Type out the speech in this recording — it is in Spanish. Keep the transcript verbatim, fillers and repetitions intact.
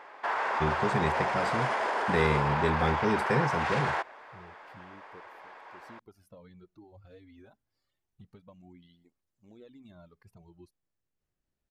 productos, en este caso, de- del banco de ustedes, Santiago. Ok, perfecto. Sí, pues estaba viendo tu hoja de vida y pues va muy, muy alineada a lo que estamos buscando.